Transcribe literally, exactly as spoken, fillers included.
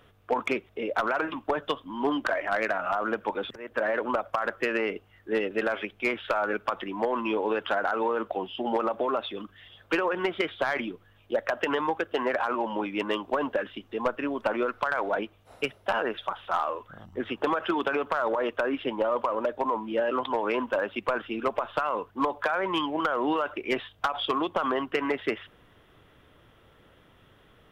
porque eh, hablar de impuestos nunca es agradable, porque eso debe traer una parte de, de, de la riqueza, del patrimonio, o de traer algo del consumo de la población, pero es necesario. Y acá tenemos que tener algo muy bien en cuenta. El sistema tributario del Paraguay está desfasado. El sistema tributario del Paraguay está diseñado para una economía de los noventa, es decir, para el siglo pasado. No cabe ninguna duda que es absolutamente necesario